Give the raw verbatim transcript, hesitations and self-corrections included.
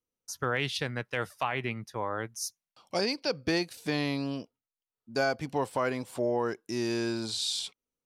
aspiration that they're fighting towards. I think the big thing that people are fighting for is